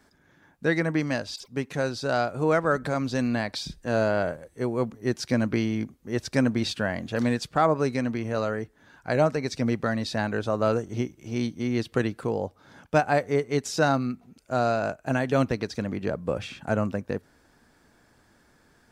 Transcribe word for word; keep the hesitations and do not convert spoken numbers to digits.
they're going to be missed because uh, whoever comes in next, uh, it will. It's going to be. It's going to be strange. I mean, it's probably going to be Hillary. I don't think it's going to be Bernie Sanders, although he he, he is pretty cool. But I, it, it's um uh, and I don't think it's going to be Jeb Bush. I don't think they.